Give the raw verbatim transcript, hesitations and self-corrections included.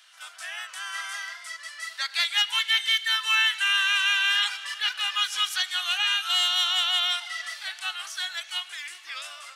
De aquella muñequita buena, ya como su sueño dorado, en vano se le convirtió.